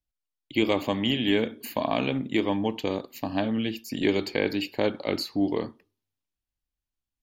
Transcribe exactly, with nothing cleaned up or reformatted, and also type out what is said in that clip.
Ihrer Familie, vor allem ihrer Mutter, verheimlicht sie ihre Tätigkeit als Hure.